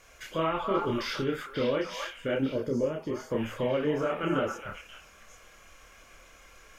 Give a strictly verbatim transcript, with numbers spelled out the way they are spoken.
Sprache und Schrift Deutsch werden automatisch vom Vorleser anders ab.